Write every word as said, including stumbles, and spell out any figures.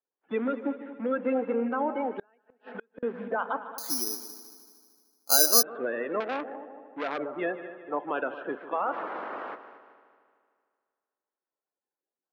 Wir müssen nur den genau den gleichen Schlüssel wieder abziehen. Also zur Erinnerung, wir haben hier nochmal das Chiffrat.